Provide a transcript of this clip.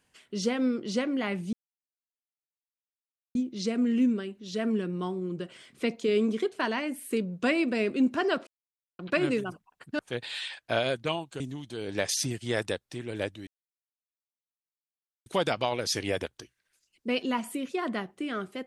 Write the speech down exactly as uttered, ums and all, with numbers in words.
J'aime, j'aime la vie. J'aime l'humain, j'aime le monde. Fait qu'Ingrid Falaise, c'est bien, bien, une panoplie, bien des enfants. Euh, donc, nous de la série adaptée, là, la deuxième. Quoi d'abord la série adaptée? Bien, la série adaptée, en fait,